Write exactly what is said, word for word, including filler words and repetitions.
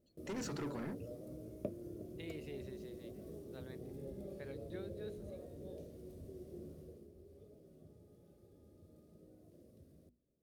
Tiene su truco, ¿eh? Sí, sí, sí, sí, sí, totalmente. Pero yo, yo eso sí como